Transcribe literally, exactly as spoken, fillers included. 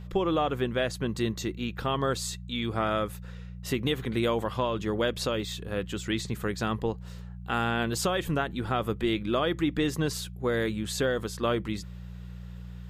put a lot of investment into e-commerce. You have significantly overhauled your website uh, just recently, for example. And aside from that, you have a big library business where you service libraries.